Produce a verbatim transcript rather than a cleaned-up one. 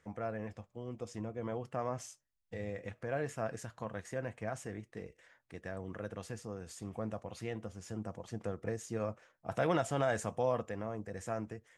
comprar en estos puntos, sino que me gusta más eh, esperar esa- esas correcciones que hace, ¿viste? Que te haga un retroceso de cincuenta por ciento, sesenta por ciento del precio, hasta alguna zona de soporte, ¿no? Interesante.